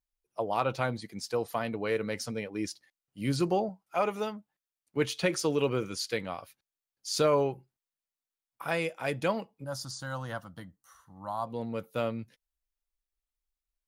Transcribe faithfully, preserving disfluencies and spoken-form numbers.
a lot of times you can still find a way to make something at least usable out of them, which takes a little bit of the sting off. So I I don't necessarily have a big problem with them.